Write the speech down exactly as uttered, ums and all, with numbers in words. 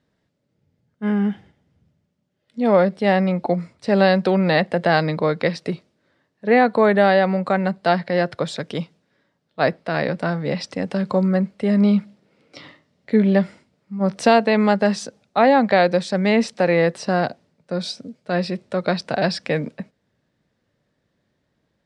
Mm. Joo, että jää niinku sellainen tunne, että tää niinku oikeasti reagoidaan ja mun kannattaa ehkä jatkossakin laittaa jotain viestiä tai kommenttia, niin kyllä. Mutta sä oot, Emma, tässä ajankäytössä mestari, että sä tuossa taisit tokasta äsken,